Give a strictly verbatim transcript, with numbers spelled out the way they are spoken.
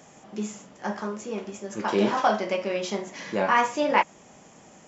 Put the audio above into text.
bus~ accountancy and business club to help out with the decorations but I say like